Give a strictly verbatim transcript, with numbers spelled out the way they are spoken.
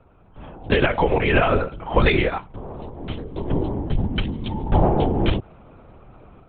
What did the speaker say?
de la comunidad judía.